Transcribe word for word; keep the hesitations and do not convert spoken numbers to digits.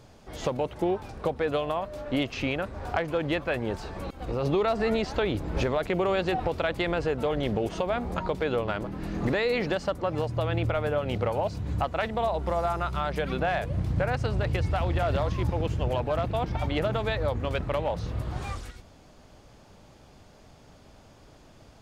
Sobotku, Kopidlno, Jičín až do Dětenic. Za zdůraznění stojí, že vlaky budou jezdit po trati mezi Dolním Bousovem a Kopidlnem, kde je již deset let zastavený pravidelný provoz a trať byla oprodána A Ž D, které se zde chystá udělat další pokusnou laboratoř a výhledově i obnovit provoz.